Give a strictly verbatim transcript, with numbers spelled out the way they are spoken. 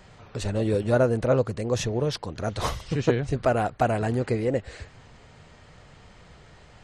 O sea, no, yo, yo ahora de entrada lo que tengo seguro es contrato sí, sí. para, para el año que viene.